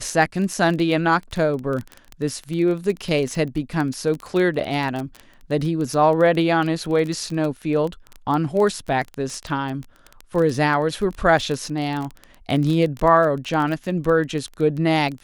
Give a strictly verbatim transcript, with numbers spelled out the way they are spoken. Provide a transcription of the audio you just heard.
second Sunday in October, this view of the case had become so clear to Adam that he was already on his way to Snowfield, on horseback this time, for his hours were precious now, and he had borrowed Jonathan Burge's good nag